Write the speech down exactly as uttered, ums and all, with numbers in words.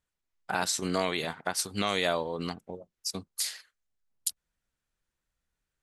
a su novia, a sus novias o no. O su-